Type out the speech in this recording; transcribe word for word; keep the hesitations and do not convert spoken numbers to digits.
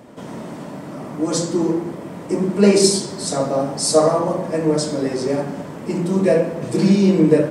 was to in place Sabah, Sarawak, and West Malaysia into that dream that